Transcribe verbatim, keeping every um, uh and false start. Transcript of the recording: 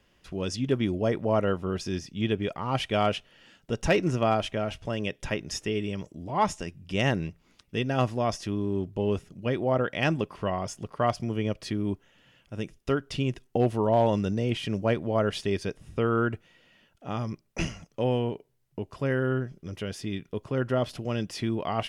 was U W Whitewater versus U W Oshkosh. The Titans of Oshkosh, playing at Titan Stadium, lost again. They now have lost to both Whitewater and La Crosse. La Crosse moving up to, I think, thirteenth overall in the nation. Whitewater stays at third. Um, oh, Eau Claire, I'm trying to see. Eau Claire drops to one and two. Oshkosh